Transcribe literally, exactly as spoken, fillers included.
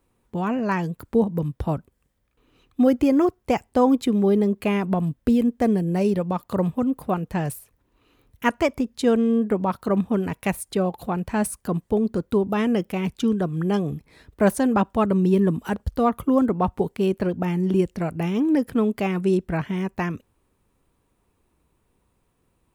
ព័ន្ធឡើងខ្ពស់បំផុតមួយទៀតនោះតាក់ទងជាមួយនឹងការបំពានទិន្នន័យរបស់ក្រុមហ៊ុន Qantas អតិថិជនរបស់ក្រុមហ៊ុនអាកាសចរ Qantas កំពុងទទួលបាននូវការជូនដំណឹងប្រសិនបើព័ត៌មានលម្អិតផ្ទាល់ខ្លួនរបស់ពួកគេត្រូវបានលាតត្រដាងនៅក្នុងការវាយប្រហារតាម